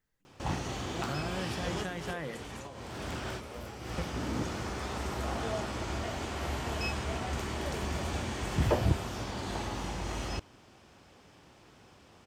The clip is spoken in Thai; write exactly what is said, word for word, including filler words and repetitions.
อ่าใช่ใช่ใช่